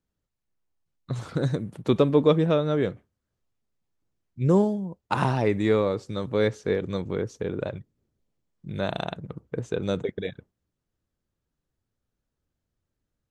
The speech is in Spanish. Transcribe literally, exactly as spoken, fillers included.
¿Tú tampoco has viajado en avión? No, ay Dios, no puede ser, no puede ser, Dani. Nah, no puede ser, no te creo.